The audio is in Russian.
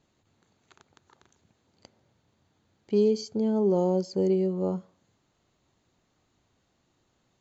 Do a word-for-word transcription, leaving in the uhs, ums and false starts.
песня лазарева